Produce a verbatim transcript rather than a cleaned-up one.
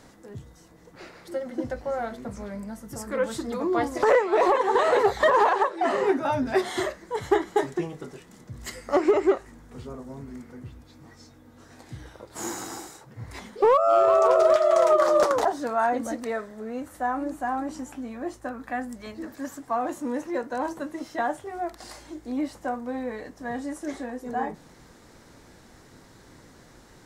Что-нибудь не такое, чтобы на социальную больше не попасть. Главное. Ты не подожди. Пожар в Лондоне также начинался. Желаю тебе быть самой-самой счастливой, чтобы каждый день ты просыпалась с мыслью о том, что ты счастлива, и чтобы твоя жизнь сложилась так.